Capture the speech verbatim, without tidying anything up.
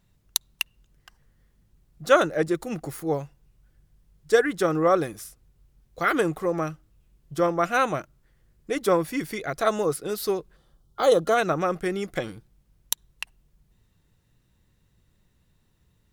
John Agyekum Kufuor, Jerry John Rawlings, Kwame Nkrumah, John Mahama ne John Fifi Atamos nso ayɛ Ghana mampanin panyin.